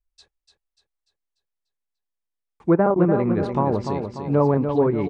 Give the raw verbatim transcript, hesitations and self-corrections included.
Without limiting this policy, no employee